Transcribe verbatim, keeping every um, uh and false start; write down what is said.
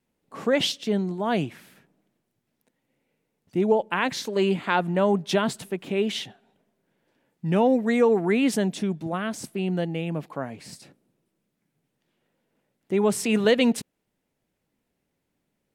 Christian life, they will actually have no justification, no real reason to blaspheme the name of Christ. They will see living